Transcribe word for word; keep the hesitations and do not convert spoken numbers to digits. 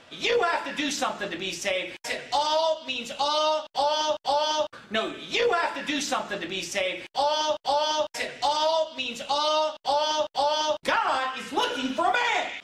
You have to do something to be saved. I said all means all, all, all. No, you have to do something to be saved. All, all. I said all means all, all, all. God is looking for a man.